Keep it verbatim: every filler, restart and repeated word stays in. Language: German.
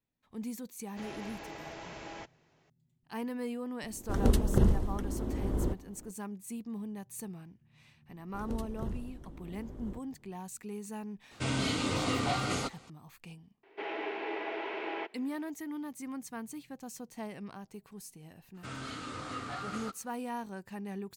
und die soziale Elite gelten. Eine Million U S-Dollar kostet der Bau des Hotels mit insgesamt siebenhundert Zimmern, einer Marmorlobby, opulenten Buntglasgläsern und Treppenaufgängen. Im Jahr neunzehnhundertsiebenundzwanzig wird das Hotel im Art Deco-Stil eröffnet. Doch nur zwei Jahre kann der Luxus